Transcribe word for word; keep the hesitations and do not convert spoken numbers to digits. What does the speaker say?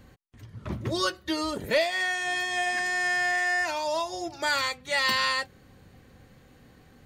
What the hell? Oh my God.